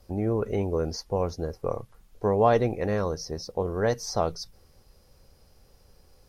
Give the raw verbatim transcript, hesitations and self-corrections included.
New England Sports Network, providing analysis on Red Sox